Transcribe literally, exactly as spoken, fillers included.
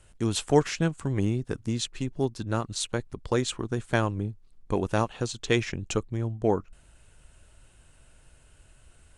It was fortunate for me that these people did not inspect the place where they found me, but without hesitation took me on board.